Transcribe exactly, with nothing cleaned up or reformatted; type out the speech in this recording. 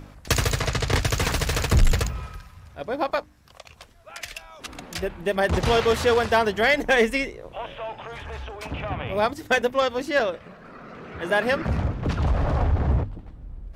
Up, up, up, up. Did, did my deployable shield went down the drain? Is he? Hostile cruise missile incoming. What happened to my deployable shield? Is that him?